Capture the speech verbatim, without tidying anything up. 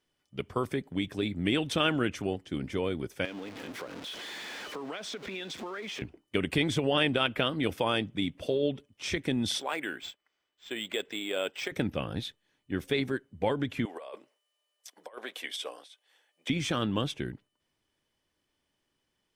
The perfect weekly mealtime ritual to enjoy with family and friends. For recipe inspiration, go to kings hawaiian dot com. You'll find the pulled chicken sliders. So you get the uh, chicken thighs, your favorite barbecue rub, barbecue sauce, Dijon mustard,